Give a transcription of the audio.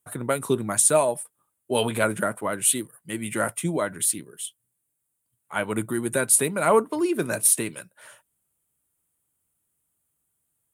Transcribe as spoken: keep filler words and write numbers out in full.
talking about, including myself, well, we got to draft a wide receiver. Maybe draft two wide receivers. I would agree with that statement. I would believe in that statement.